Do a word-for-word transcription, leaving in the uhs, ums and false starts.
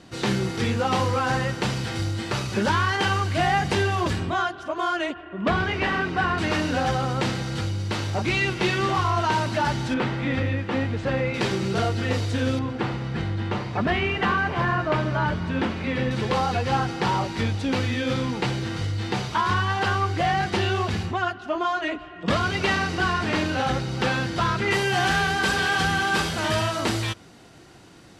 You feel alright, 'cause I don't care too much for money, but money can buy me love. I'll give you all I've got to give if you say you love me too. I may not have a lot to give, but what I got I'll give to you. I don't care too much for money, but money can buy me love, can buy me love.